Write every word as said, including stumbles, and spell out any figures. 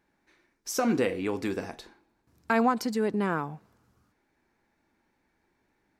Someday you'll do that. I want to do it now.